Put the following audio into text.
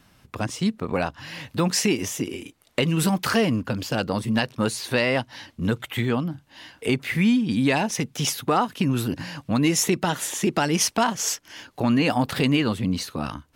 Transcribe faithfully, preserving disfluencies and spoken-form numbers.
principe, voilà. Donc c'est, c'est, elle nous entraîne comme ça dans une atmosphère nocturne. Et puis il y a cette histoire qui nous, on est c'est par, c'est par l'espace qu'on est entraîné dans une histoire.